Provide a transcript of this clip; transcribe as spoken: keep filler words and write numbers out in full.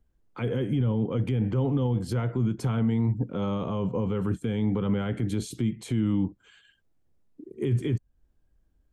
I, I, you know, again, don't know exactly the timing uh, of of everything, but I mean, I can just speak to it. It's